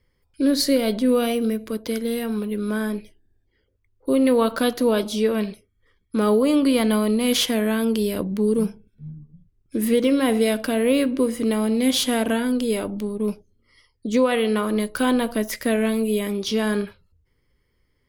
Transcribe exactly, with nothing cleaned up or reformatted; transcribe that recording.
Nusu ya jua imepotelea mlimani. Huu ni wakati wa jioni. Mawingu yanaonesha rangi ya buluu. Vilima vya karibu vinaonesha rangi ya buluu. Jua linaonekana katika rangi ya njano.